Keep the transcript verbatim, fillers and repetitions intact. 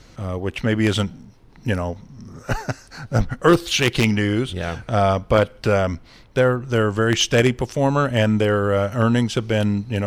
uh, which maybe isn't, you know, earth-shaking news. Yeah. Uh, but um, they're they're a very steady performer, and their uh, earnings have been, you know,